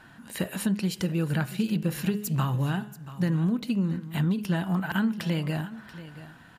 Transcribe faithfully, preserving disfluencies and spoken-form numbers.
veröffentlichte Biografie über Fritz Bauer, den mutigen Ermittler und Ankläger,